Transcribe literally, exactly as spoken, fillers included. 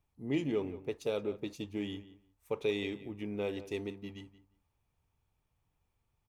million peccaɗo pecce joyi fotaye ujunnaje temeɗɗe ɗiɗi